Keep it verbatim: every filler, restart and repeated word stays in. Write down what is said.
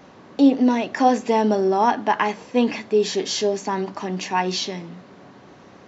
It might cost them A lot but I think they should show some contrition